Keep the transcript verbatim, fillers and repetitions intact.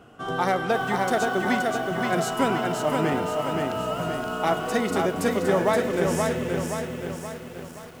I have let you touch the weak and strength of me. I have tasted the tip of your ripeness.